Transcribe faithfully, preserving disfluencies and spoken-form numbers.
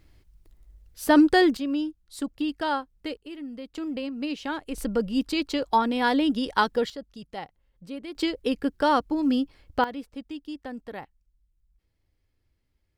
समतल जिमीं, सुक्की घाऽ ते हिरन दे झुंडें म्हेशां इस बगीचे च औने आह्‌लें गी आकर्शत कीता ऐ, जेह्‌दे च इक घाऽ भूमि पारिस्थितिकी तंत्र ऐ।